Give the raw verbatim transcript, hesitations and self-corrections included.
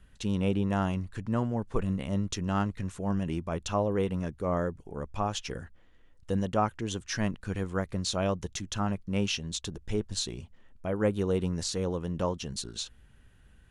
eighteen eighty-nine could no more put an end to nonconformity by tolerating a garb or a posture than the doctors of Trent could have reconciled the Teutonic nations to the papacy by regulating the sale of indulgences.